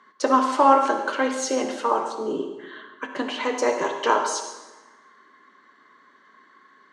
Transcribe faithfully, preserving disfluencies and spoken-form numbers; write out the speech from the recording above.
Dyma ffordd yn croesi ein ffordd ni ac yn rhedeg ar draws